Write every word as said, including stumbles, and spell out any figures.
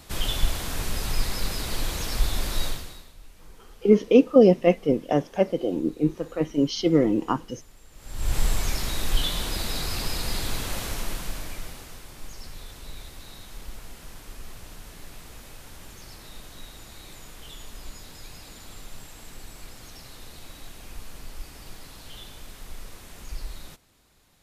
It is equally effective as pethidine in suppressing shivering after sleep.